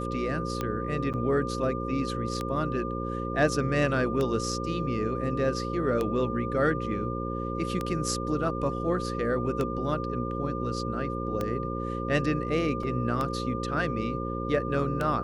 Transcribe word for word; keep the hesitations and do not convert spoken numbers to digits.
lofty answer, and in words like these responded, "As a man I will esteem you, and as hero will regard you, if you can split up a horsehair with a blunt and pointless knife blade, and an egg in knots you tie me, yet know not